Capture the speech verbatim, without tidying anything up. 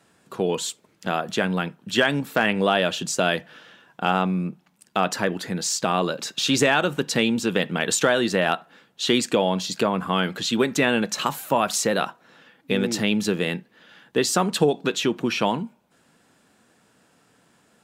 course, uh, Jiang, Lang, Jiang Fang Lei, I should say, um, uh, table tennis starlet. She's out of the teams event, mate. Australia's out. She's gone. She's going home because she went down in a tough five-setter in mm. the teams event. There's some talk that she'll push on.